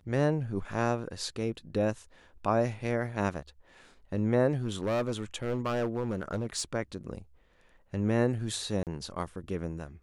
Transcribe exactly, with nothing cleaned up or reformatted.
Men who have escaped death by a hair have it, and men whose love is returned by a woman unexpectedly, and men whose sins are forgiven them.